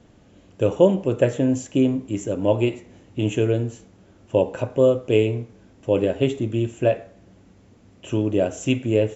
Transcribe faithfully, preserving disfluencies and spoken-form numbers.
the Home Protection Scheme is a mortgage insurance for couple paying for their H D B flat through their C P F